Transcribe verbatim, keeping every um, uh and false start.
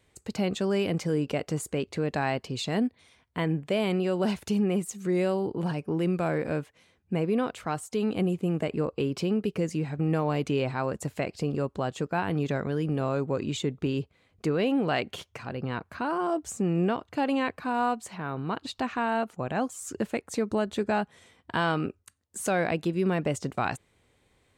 potentially until you get to speak to a dietitian. And then you're left in this real like limbo of maybe not trusting anything that you're eating because you have no idea how it's affecting your blood sugar and you don't really know what you should be doing, like cutting out carbs, not cutting out carbs, how much to have, what else affects your blood sugar. Um, so I give you my best advice.